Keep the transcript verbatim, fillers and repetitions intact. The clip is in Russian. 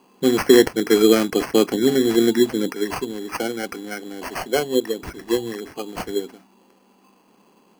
Мы настоятельно призываем посла Тамим незамедлительно провести неофициальное пленарное заседание для обсуждения реформы Совета.